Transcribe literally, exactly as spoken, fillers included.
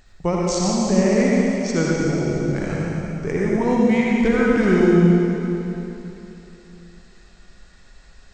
But someday, said the old man, they will meet their doom.